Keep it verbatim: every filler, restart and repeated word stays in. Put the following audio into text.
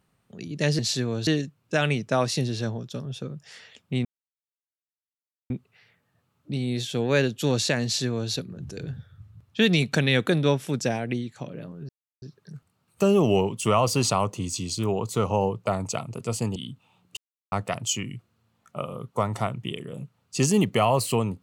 力，但是是我是当你到现实生活中的时候，你你所谓的做善事或什么的，就是你可能有更多复杂的利益考量。但是我主要是想要提及，是我最后当然讲的，就是你他敢去呃观看别人，其实你不要说你